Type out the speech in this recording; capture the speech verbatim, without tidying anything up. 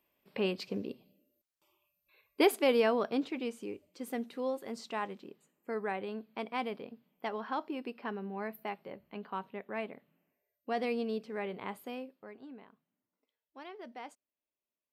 page can be. This video will introduce you to some tools and strategies for writing and editing that will help you become a more effective and confident writer, whether you need to write an essay or an email. One of the best